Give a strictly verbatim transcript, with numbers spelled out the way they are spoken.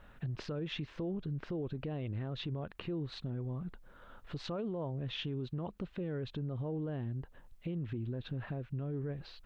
And so she thought and thought again how she might kill Snow White, for so long as she was not the fairest in the whole land, envy let her have no rest.